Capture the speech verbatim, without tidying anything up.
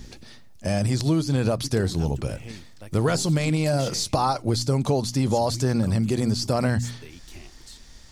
and he's losing it upstairs a little bit. The WrestleMania spot with Stone Cold Steve Austin and him getting the stunner,